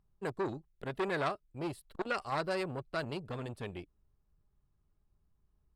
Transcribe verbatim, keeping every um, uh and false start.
ఉదాహరణకు, ప్రతి నెలా మీ స్థూల ఆదాయం మొత్తాన్ని గమనించండి.